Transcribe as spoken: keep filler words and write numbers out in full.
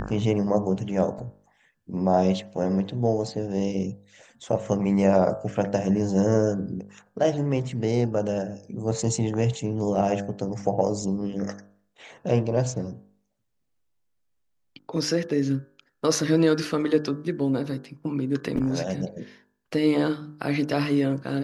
ingerir uma gota de álcool. Mas, tipo, é muito bom você ver sua família confraternizando, levemente bêbada, e você se divertindo lá, escutando um forrozinho. É engraçado. Com certeza. Nossa, reunião de família é tudo de bom, né, velho? Tem comida, tem É música, verdade. tem a, a gente arriando, cara.